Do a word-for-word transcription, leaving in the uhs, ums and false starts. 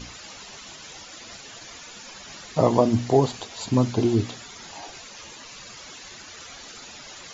Аванпост смотреть.